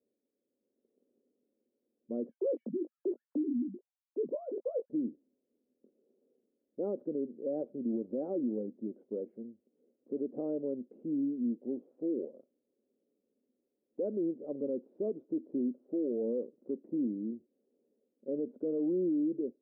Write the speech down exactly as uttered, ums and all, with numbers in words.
My expression is sixteen divided by p. Now it's going to ask me to evaluate the expression for the time when p equals four. That means I'm going to substitute four for p, and it's going to read